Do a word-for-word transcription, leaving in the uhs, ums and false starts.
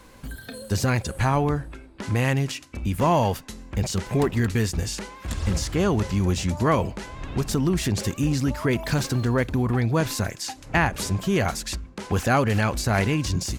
Designed to power, manage, evolve, and support your business, and scale with you as you grow, with solutions to easily create custom direct ordering websites, apps, and kiosks without an outside agency.